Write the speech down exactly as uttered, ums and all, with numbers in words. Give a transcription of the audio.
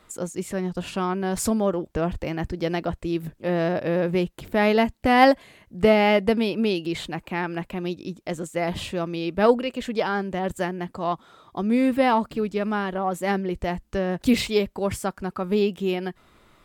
az iszonyatosan szomorú történet, ugye negatív ö, ö, végkifejlettel, de, de még, mégis nekem, nekem így, így ez az első, ami beugrik, és ugye Andersennek a, a műve, aki ugye már az említett kis jégkorszaknak a végén